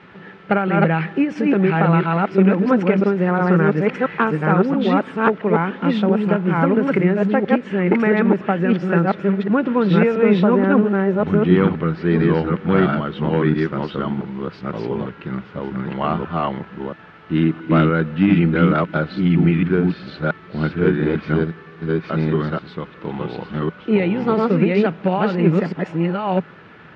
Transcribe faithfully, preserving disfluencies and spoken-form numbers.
Para lembrar isso e também falar sobre algumas questões relacionadas à saúde ocular, à saúde da visão das crianças, está aqui o médico Vespasiano Santos. Muito bom dia, Luiz. Bom dia, é um prazer enorme mais uma vez nós estamos aqui na saúde no ar e para dirimir as medidas com referência às doenças ortomotoras. E aí os nossos ouvintes já podem se aproximar